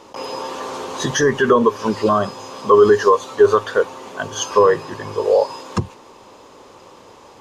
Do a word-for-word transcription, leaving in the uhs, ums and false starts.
Situated on the front line, the village was deserted and destroyed during the war.